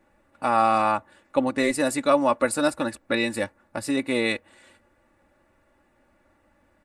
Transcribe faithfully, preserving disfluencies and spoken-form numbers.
a, como te dicen, así como a personas con experiencia. Así de que